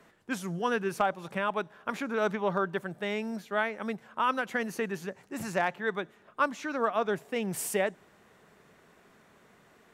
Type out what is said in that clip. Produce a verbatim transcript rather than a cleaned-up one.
This is one of the disciples' account, but I'm sure that other people heard different things, right? I mean, I'm not trying to say this is, this is accurate, but I'm sure there were other things said.